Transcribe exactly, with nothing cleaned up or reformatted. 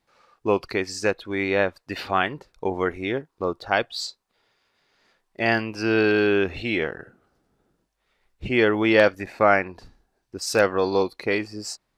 load cases that we have defined over here, load types. And uh, here, here we have defined the several load cases